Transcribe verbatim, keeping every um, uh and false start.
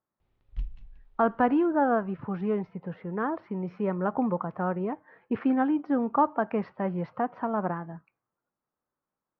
El període de difusió institucional s'inicia amb la convocatòria i finalitza un cop aquesta hagi estat celebrada.